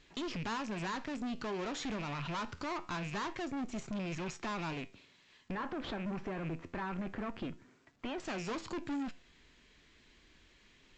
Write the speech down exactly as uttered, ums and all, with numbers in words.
Ich báza zákazníkov rozširovala hladko a zákazníci s nimi zostávali. Na to však musia robiť správne kroky. Tie sa zoskupujú